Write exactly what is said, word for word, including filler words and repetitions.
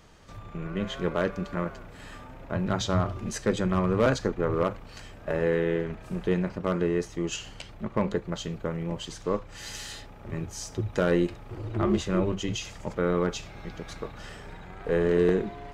większych gabarytów, nawet nasza niska naładowareczka, która była, no to jednak naprawdę jest już no, konkret maszynka mimo wszystko, więc tutaj mamy się nauczyć operować mitowsko.